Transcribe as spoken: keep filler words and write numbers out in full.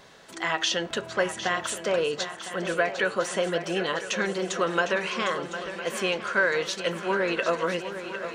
Action took place backstage when director Jose Medina turned into a mother hen as he encouraged and worried over his